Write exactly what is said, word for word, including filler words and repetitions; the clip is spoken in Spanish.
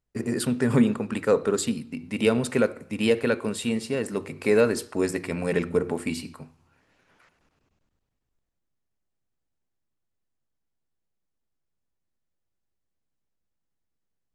e- es un tema bien complicado, pero sí, di- diríamos que la, diría que la conciencia es lo que queda después de que muere el cuerpo físico.